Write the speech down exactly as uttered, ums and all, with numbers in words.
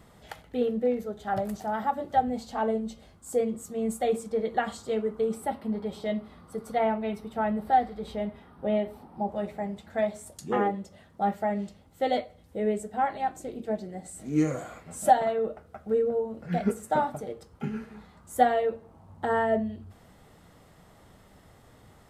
Bean Boozled challenge. So I haven't done this challenge since me and Stacey did it last year with the second edition, so today I'm going to be trying the third edition with my boyfriend Chris yeah. and my friend Philip, who is apparently absolutely dreading this. Yeah. So we will get started. So um